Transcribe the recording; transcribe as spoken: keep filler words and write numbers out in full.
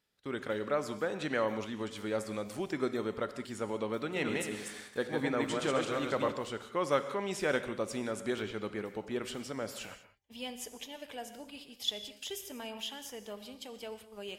który krajobrazu będzie miała możliwość wyjazdu na dwutygodniowe praktyki zawodowe do Niemiec. Jak mówi nauczyciel Angelika Bartoszek-Kozak, komisja rekrutacyjna zbierze się dopiero po pierwszym semestrze. Więc uczniowie klas drugich i trzecich wszyscy mają szansę do wzięcia udziału w projekcie.